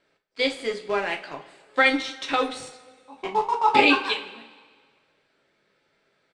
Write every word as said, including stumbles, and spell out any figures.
This is what I call French toast and bacon.